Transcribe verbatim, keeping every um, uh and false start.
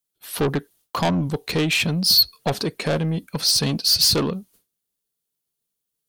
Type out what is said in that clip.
for the convocations of the Academy of Saint Cecilia.